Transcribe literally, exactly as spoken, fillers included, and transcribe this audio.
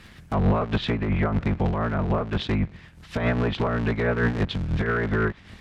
I love to see these young people learn. I love to see families learn together. It's very, very